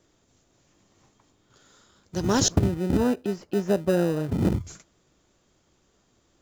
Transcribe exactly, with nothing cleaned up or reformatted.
домашнее вино из изабеллы